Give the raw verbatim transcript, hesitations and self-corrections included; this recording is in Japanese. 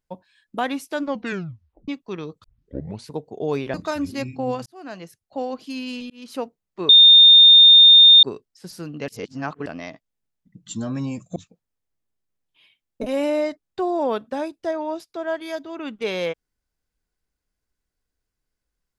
バリスタのに来る子もすごく多いらしい感じで、こう、そうなんです。コーヒーショップ進んでる政治なくだね。ちなみに、えーっと、だいたいオーストラリアドルで